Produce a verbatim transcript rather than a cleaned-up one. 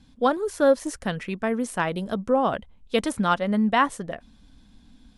one who serves his country by residing abroad, yet is not an ambassador.